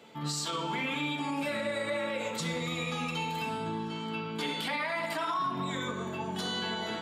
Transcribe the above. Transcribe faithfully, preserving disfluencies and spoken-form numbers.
So engaging, it can't calm you.